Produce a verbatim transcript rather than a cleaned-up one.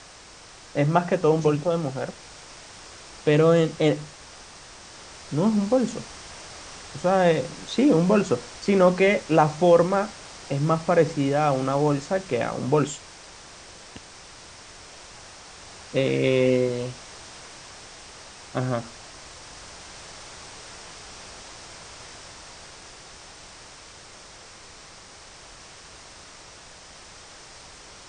Es más que todo un bolso de mujer, pero en, en- no es un bolso. O sea, eh, sí, un bolso, sino que la forma es más parecida a una bolsa que a un bolso. Eh, ajá.